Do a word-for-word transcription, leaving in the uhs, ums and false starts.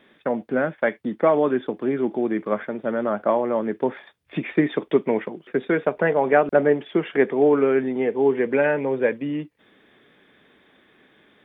de plan. Fait qu'il peut y avoir des surprises au cours des prochaines semaines encore. Là, on n'est pas fixé sur toutes nos choses. C'est sûr et certain qu'on garde la même souche rétro, là, lignée rouge et blanc, nos habits.